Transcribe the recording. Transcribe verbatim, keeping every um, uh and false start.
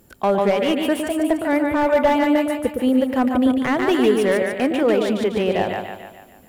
already existing in the current power dynamics between the company and the user in relation to data.